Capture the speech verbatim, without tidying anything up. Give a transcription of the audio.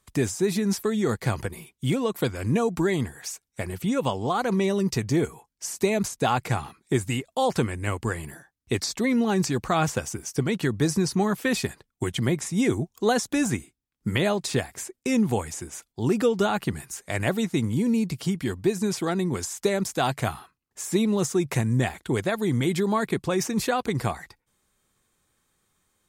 Decisions for your company. You look for the no-brainers. And if you have a lot of mailing to do, Stamps dot com is the ultimate no-brainer. It streamlines your processes to make your business more efficient, which makes you less busy. Mail checks, invoices, legal documents, and everything you need to keep your business running with Stamps dot com. Seamlessly connect with every major marketplace and shopping cart.